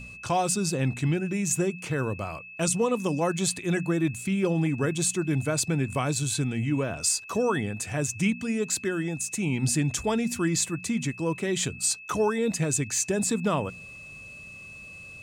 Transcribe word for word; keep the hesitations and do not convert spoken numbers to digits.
causes, and communities they care about. As one of the largest integrated fee-only registered investment advisors in the U S, Corient has deeply experienced teams in twenty-three strategic locations. Corient has extensive knowledge